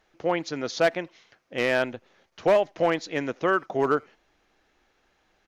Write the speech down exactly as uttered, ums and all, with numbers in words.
points in the second and twelve points in the third quarter.